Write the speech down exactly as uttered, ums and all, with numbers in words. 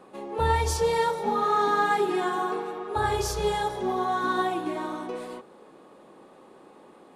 买些花呀，买些花呀。